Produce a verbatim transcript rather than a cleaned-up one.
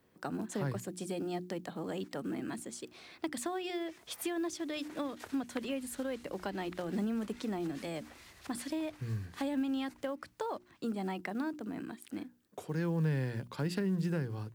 かもそれこそ事前にやっといた方がいいと思いますし、はい、なんかそういう必要な書類を、まあ、とりあえず揃えておかないと何もできないので、まあ、それ早めにやっておくといいんじゃないかなと思いますね。これをね会社員時代は